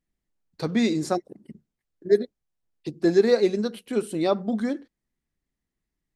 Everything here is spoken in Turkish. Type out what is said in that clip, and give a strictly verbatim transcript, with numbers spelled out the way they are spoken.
Tabii insan kitleleri, kitleleri elinde tutuyorsun. Ya bugün